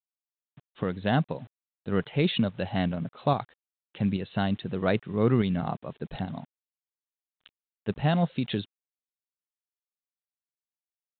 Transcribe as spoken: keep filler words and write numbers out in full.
For example, the rotation of the hand on a clock can be assigned to the right rotary knob of the panel. The panel features